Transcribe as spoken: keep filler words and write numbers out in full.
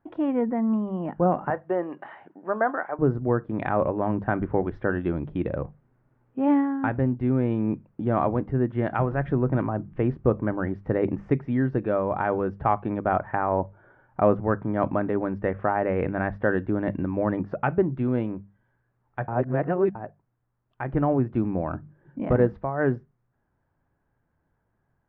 complicated than me. Well, I've been... Remember, I was working out a long time before we started doing keto. Yeah. I've been doing... You know, I went to the gym. I was actually looking at my Facebook memories today, and six years ago, I was talking about how I was working out Monday, Wednesday, Friday, and then I started doing it in the morning. So I've been doing... I, I, I, I can always do more. Yeah. But as far as